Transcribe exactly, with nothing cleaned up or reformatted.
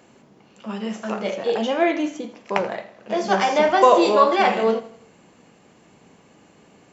!wah! that sucks sia. I never really see people like like the super old kind